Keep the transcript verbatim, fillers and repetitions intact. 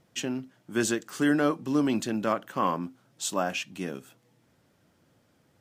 visit clearnote bloomington dot com slash give.